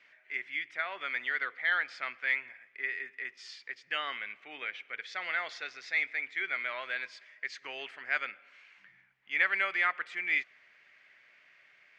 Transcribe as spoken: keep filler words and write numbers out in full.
if you tell them and you're their parent something, it, it, it's it's dumb and foolish. But if someone else says the same thing to them, well, then it's it's gold from heaven. You never know the opportunities.